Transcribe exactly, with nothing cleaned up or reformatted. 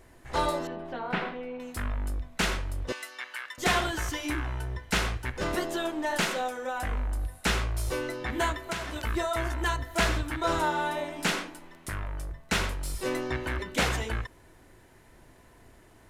all the time. Jealousy, the bitterness arise. Not friends of yours, not friends of mine.